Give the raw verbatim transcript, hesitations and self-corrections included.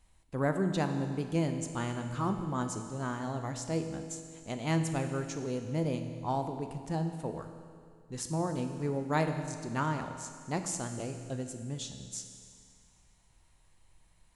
The reverend gentleman begins by an uncompromising denial of our statements and ends by virtually admitting all that we contend for. This morning we will write of his denials, next Sunday of his admissions.